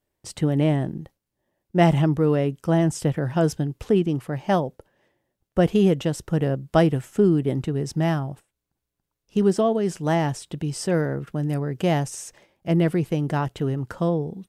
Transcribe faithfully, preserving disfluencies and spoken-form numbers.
to an end. Madame Brouet glanced at her husband, pleading for help, but he had just put a bite of food into his mouth. He was always last to be served when there were guests, and everything got to him cold.